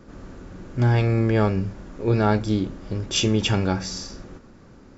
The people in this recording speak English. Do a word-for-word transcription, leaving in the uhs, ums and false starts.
Naengmyeon Unagi and Chimichangas